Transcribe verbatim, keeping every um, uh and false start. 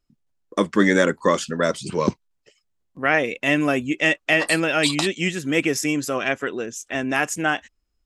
of bringing that across in the raps as well. Right. And like you and, and, and like you, you just make it seem so effortless. And that's not